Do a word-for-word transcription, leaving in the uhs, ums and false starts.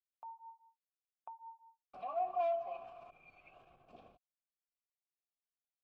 Door closing.